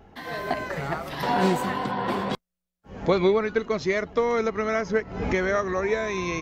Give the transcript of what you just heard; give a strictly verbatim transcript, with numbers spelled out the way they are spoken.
Pues muy bonito el concierto, es la primera vez que veo a Gloria y